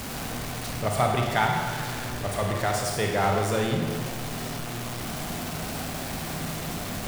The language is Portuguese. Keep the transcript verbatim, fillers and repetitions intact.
para fabricar, para fabricar essas pegadas aí.